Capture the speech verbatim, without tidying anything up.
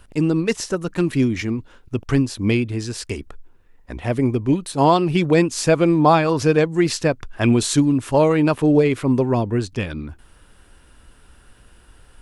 In the midst of the confusion, the prince made his escape, and having the boots on, he went seven miles at every step, and was soon far enough away from the robbers' den.